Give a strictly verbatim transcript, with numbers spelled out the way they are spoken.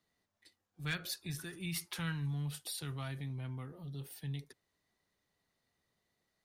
Webbs is the easternmost surviving member of the Finnic.